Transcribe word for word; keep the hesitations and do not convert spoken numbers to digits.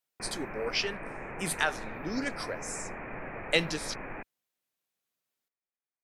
to abortion is as ludicrous and dis-